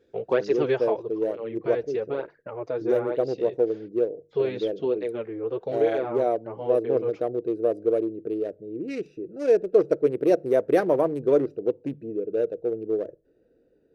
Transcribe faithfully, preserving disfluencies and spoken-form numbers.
嗯，关系特别好的朋友一块结伴，然后大家一起做一做那个旅游的攻略啊，Я, 然后比如说 возможно, кому-то из вас говорю неприятные вещи, но это тоже такой неприятный. Я прямо вам не говорю, что вот ты пидор, да, такого не бывает.